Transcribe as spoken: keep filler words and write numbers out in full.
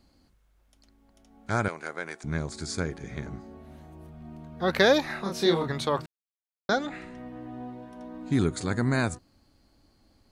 I don't have anything else to say to him. Okay, let's see if we can talk then. He looks like a math...